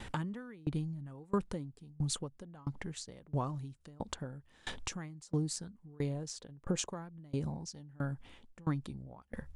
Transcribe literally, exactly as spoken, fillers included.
Undereating and overthinking was what the doctor said while he felt her translucent wrist and prescribed nails in her drinking water.